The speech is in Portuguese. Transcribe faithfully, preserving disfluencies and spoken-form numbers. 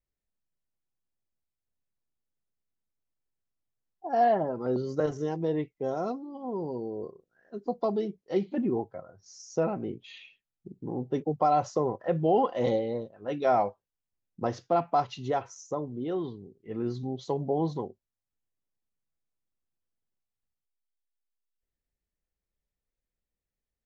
É, mas os desenhos americanos é totalmente é inferior, cara. Sinceramente. Não tem comparação, não. É bom, é, é legal. Mas pra parte de ação mesmo, eles não são bons, não.